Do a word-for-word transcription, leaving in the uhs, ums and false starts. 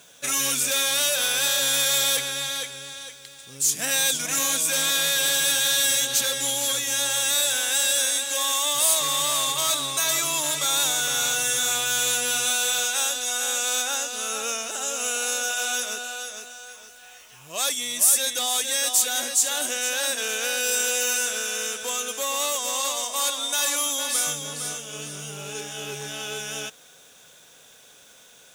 روزک چهل روزه که بوی گل نیومد های صدای چه چه بلبل نیومد